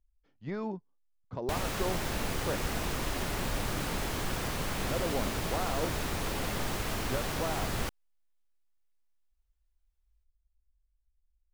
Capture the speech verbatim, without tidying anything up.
You colossal prick. Another one. Cloud. Just cloud.